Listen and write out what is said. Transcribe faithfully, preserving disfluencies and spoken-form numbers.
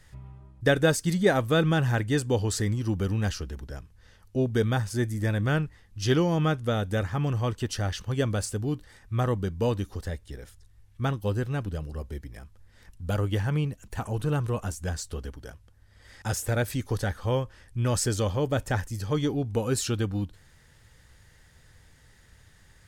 در دستگیری اول من هرگز با حسینی روبرو نشده بودم. او به محض دیدن من جلو آمد و در همان حال که چشمهایم بسته بود مرا به باد کتک گرفت. من قادر نبودم او را ببینم. برای همین تعادلم را از دست داده بودم. از طرفی کتک‌ها، ناسزاها و تهدیدهای او باعث شده بود